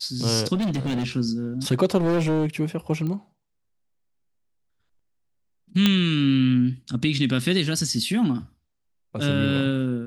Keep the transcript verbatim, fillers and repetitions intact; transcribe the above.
C'est, ouais. c'est trop bien de découvrir des choses. Euh... C'est quoi, toi, le voyage que tu veux faire prochainement? Hmm, un pays que je n'ai pas fait déjà, ça c'est sûr. Ah, c'est euh... mieux, ouais.